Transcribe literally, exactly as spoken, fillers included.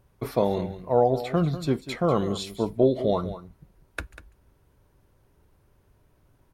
Megaphone are alternative terms for bullhorn.